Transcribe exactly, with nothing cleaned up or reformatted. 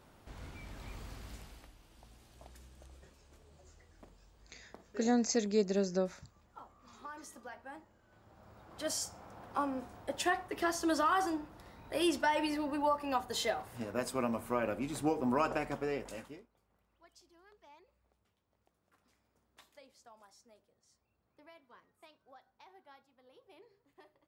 Клен Сергей Дроздов. Oh, hi, Mister Blackburn. Just um attract the customers' eyes, and these babies will be walking off the shelf. Yeah, that's what I'm afraid of. You just walk them right back up there, thank you. What you doing, Ben? Thief stole my sneakers. The red ones. Thank whatever God you believe in.